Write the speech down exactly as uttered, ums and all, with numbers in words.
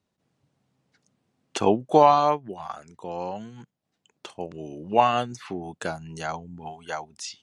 土瓜灣講銅灣附近有無幼稚園